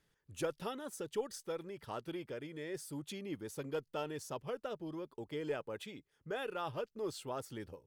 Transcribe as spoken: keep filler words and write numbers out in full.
જથ્થાના સચોટ સ્તરની ખાતરી કરીને સૂચીની વિસંગતતાને સફળતાપૂર્વક ઉકેલ્યા પછી મેં રાહતનો શ્વાસ લીધો.